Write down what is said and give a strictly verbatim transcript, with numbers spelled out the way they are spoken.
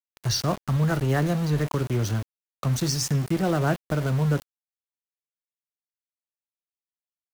açò amb una rialla misericordiosa, com si se sentira elevat per damunt de